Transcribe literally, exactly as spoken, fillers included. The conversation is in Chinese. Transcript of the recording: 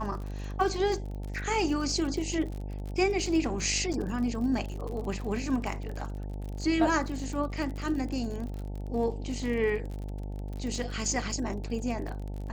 吗？啊，我觉得太优秀了，就是真的是那种视觉上那种美，我我是我是这么感觉的。所以的话，就是说看他们的电影，我就是就是还是还是蛮推荐的。